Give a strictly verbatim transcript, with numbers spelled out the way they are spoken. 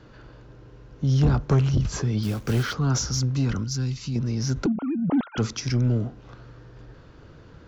Я полиция, я пришла со Сбером за Афиной из-за того в тюрьму.